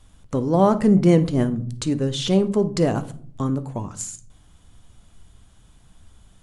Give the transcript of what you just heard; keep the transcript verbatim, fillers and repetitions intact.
The law condemned him to the shameful death on the cross.